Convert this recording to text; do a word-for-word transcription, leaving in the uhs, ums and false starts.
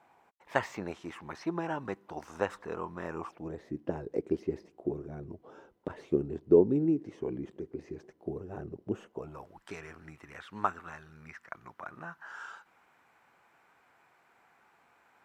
Θα συνεχίσουμε σήμερα με το δεύτερο μέρος του ρεσιτάλ εκκλησιαστικού οργάνου Passiones Domini της σολίστου του εκκλησιαστικού οργάνου μουσικολόγου και ερευνήτριας Μαγδαληνής Κανοπανά,